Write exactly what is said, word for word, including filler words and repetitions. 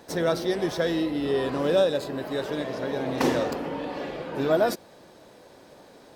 Se va haciendo y ya hay eh, novedades de las investigaciones que se habían iniciado. El balance